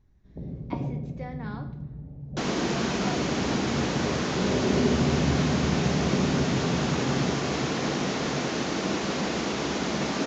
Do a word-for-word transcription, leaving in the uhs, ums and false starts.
As it's turned out,